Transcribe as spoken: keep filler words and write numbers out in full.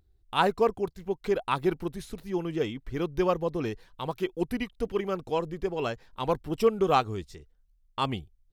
আয়কর কর্তৃপক্ষের আগের প্রতিশ্রুতি অনুযায়ী ফেরত দেওয়ার বদলে আমাকে অতিরিক্ত পরিমাণ কর দিতে বলায় আমার প্রচণ্ড রাগ হয়েছে। আমি